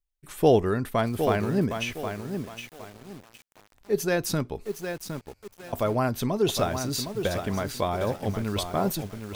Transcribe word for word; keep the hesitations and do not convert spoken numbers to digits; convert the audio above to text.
folder and find the folder final image. Final image. It's that simple. It's that simple. If I wanted some other sizes, some other back sizes, in my file, open the responsive